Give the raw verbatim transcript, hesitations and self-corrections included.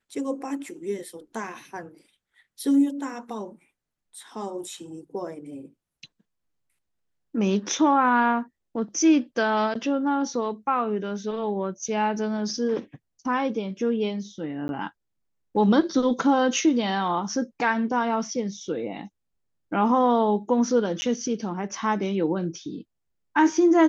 结果八九月的时候大旱欸，之后又大暴雨，超奇怪呢。没错啊，我记得就那时候暴雨的时候，我家真的是差一点就淹水了啦。我们竹科去年哦是干到要限水诶，然后公司冷却系统还差点有问题啊。现在